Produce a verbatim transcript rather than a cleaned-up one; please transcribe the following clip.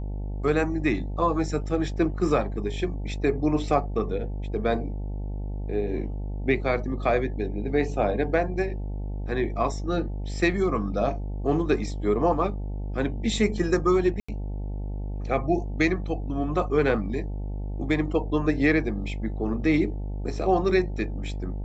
önemli değil. Ama mesela tanıştığım kız arkadaşım işte bunu sakladı. İşte ben e, bekaretimi kaybetmedim dedi vesaire. Ben de hani aslında seviyorum da onu da istiyorum ama hani bir şekilde böyle bir ya bu benim toplumumda önemli. Bu benim toplumumda yer edinmiş bir konu değil. Mesela onu reddetmiştim.